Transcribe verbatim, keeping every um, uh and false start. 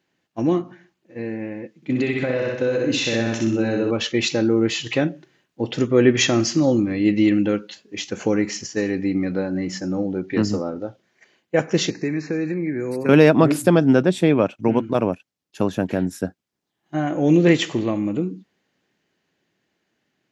Ama e, gündelik hayatta, iş hayatında ya da başka işlerle uğraşırken oturup öyle bir şansın olmuyor. yedi yirmi dört işte Forex'i seyredeyim ya da neyse ne oluyor Hı hı. piyasalarda. Yaklaşık demin söylediğim gibi İşte o öyle yapmak istemediğinde de şey var. Robotlar var. Çalışan kendisi. ha, onu da hiç kullanmadım.